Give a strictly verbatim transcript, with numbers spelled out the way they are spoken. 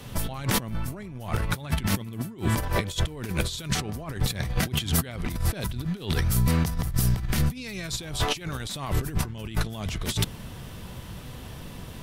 applied from rainwater collected from the roof and stored in a central water tank, which is gravity fed to the building. B A S F's generous offer to promote ecological